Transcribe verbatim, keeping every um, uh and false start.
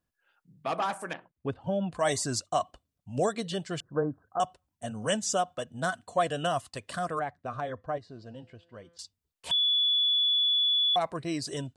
Bye-bye for now. With home prices up, mortgage interest rates up, and rents up, but not quite enough to counteract the higher prices and interest rates. Properties in